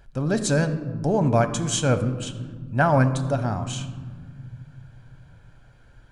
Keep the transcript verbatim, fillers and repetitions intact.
The litter, borne by two servants, now entered the house.